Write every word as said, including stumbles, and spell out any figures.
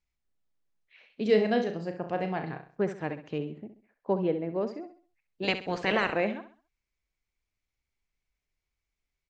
Y yo dije, no, yo no soy capaz de manejar. Pues Karen, ¿qué hice? Cogí el negocio, le puse la reja